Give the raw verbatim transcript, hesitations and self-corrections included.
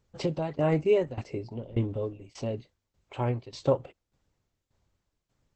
Such a bad idea, that is, Na'im boldly said, trying to stop him.